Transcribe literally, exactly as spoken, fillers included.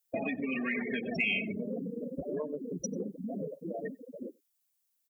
Coming to the ring, fifteen.